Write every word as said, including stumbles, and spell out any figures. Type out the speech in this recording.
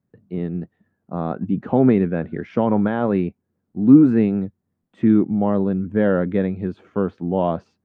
in uh, the co-main event here. Sean O'Malley losing to Marlon Vera, getting his first loss